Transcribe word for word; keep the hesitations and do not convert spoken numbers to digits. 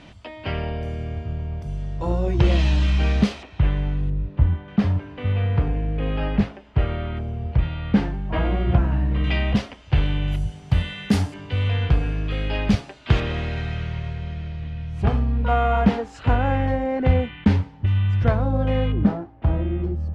Oh yeah. Somebody's hiding, drowning my eyes